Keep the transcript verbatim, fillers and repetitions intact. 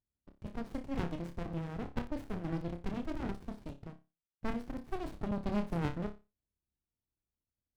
Vi consentirà di risparmiare acquistandolo direttamente dal nostro sito. Per istruzioni su come utilizzarlo